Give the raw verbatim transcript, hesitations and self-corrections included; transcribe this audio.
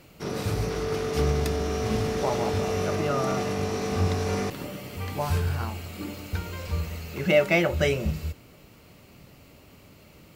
Wow, wow, wow. Giống như... Wow. Tiếp theo cái đầu tiên